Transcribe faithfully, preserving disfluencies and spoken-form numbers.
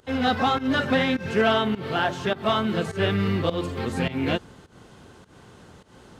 Upon the big drum, clash upon the cymbals, we'll sing a